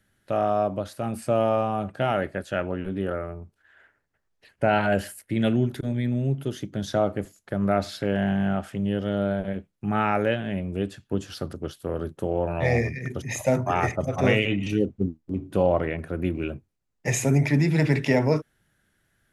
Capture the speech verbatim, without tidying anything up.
sta abbastanza carica, cioè voglio dire, sta- fino all'ultimo minuto si pensava che, che andasse a finire male e invece poi c'è stato questo ritorno, È, è questa sta- è parata, stato, pareggio e poi vittoria, incredibile. è stato incredibile perché a volte